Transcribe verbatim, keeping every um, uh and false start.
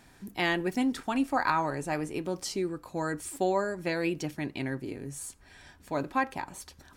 And within twenty-four hours, I was able to record four very different interviews for the podcast.